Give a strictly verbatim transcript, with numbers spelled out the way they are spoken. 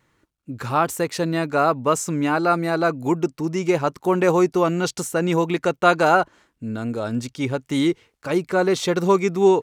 Ghat ಸೆಕ್ಷನ್ಯಾಗ bus ಮ್ಯಾಲಾಮ್ಯಾಲಾ ಗುಡ್ಡ್ ತುದಿಗಿ ಹತ್ಕೊಂಡೇ ಹೋಯ್ತು ಅನ್ನಷ್ಟ್ ಸನೀ ಹೋಗ್ಲಿಕತ್ತಾಗ ನಂಗ ಅಂಜ್ಕಿ ಹತ್ತಿ ಕೈಕಾಲೇ ಶೆಟದ್ಹೋಗಿದ್ವು.